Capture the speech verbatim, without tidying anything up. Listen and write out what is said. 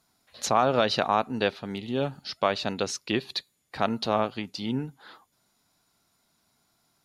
Zahlreiche Arten der Familie speichern das Gift Cantharidin.